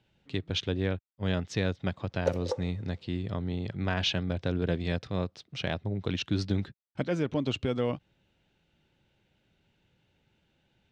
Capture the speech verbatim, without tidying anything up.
képes legyél olyan célt meghatározni neki, ami más embert előre vihet, ha saját magunkkal is küzdünk. Hát ezért pontos például